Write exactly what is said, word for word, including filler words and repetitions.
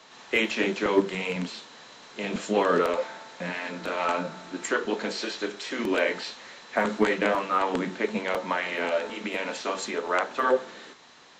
H H O games in Florida, and uh, the trip will consist of two legs. Halfway down now we'll be picking up my uh, E B N Associate Raptor,